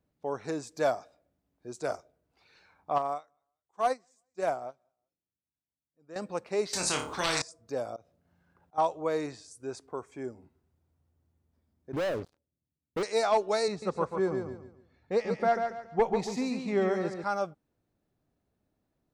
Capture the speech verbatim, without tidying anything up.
for his death. His death. Uh, Christ's death, the implications of Christ's death, outweighs this perfume. It does. It, it outweighs the perfume. It, in fact, what we see here is kind of